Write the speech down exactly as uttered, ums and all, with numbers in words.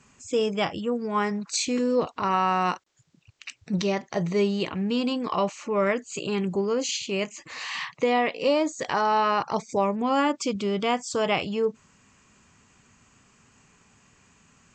say that you want to uh get the meaning of words in Google Sheets, there is uh, a formula to do that, so that you